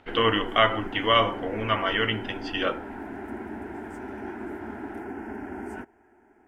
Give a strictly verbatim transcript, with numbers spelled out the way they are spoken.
territorio ha cultivado con una mayor intensidad.